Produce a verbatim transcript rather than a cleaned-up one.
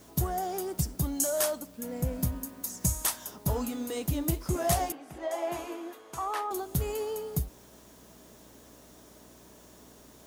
Way to another place. Oh, you're making me crazy. All of me.